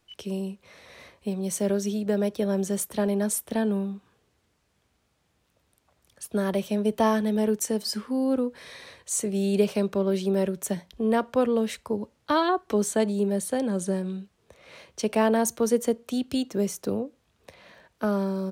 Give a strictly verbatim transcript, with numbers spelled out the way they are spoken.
Jemně se rozhýbeme tělem ze strany na stranu. S nádechem vytáhneme ruce vzhůru, s výdechem položíme ruce na podložku a posadíme se na zem. Čeká nás pozice T P twistu. A